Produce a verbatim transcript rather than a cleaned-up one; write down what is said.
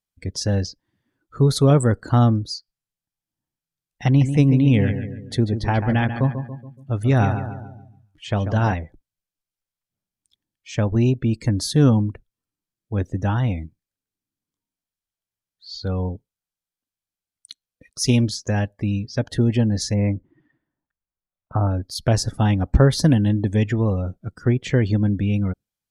It says, whosoever comes anything near to the tabernacle of Yah shall die. Shall we be consumed with dying? So it seems that the Septuagint is saying, uh, specifying a person, an individual, a, a creature, a human being, or